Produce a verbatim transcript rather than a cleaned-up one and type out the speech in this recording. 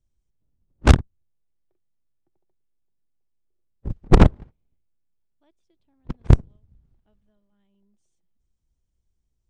Let's determine the slope of the lines